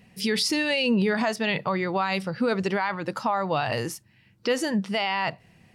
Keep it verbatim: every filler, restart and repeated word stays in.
If you're suing your husband or your wife or whoever the driver of the car was, doesn't that